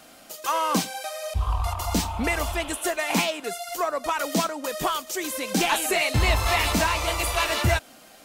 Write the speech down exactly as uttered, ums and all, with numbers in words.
Uh, middle fingers to the haters, floated by the water with palm trees and gators. I said live faster, youngest out of death.